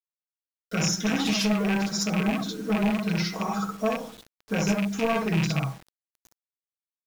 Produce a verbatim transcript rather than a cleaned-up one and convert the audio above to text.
Das griechische Neue Testament übernimmt den Sprachgebrauch der Septuaginta.